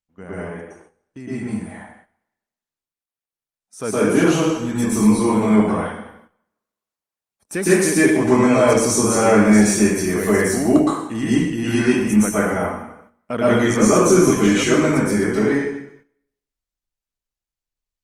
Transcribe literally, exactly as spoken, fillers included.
пугает и меня. Содержит нецензурную брань. В тексте упоминаются социальные сети Facebook и или Instagram, организации, запрещенные на территории